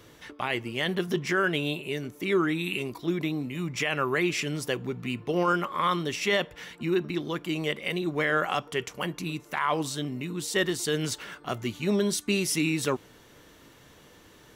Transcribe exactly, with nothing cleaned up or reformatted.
By the end of the journey, in theory, including new generations that would be born on the ship, you would be looking at anywhere up to twenty thousand new citizens of the human species